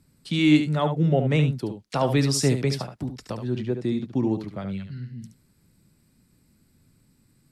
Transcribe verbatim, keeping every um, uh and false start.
que em algum momento, talvez você repense e fale, puta, talvez eu devia ter ido por outro caminho. Uhum.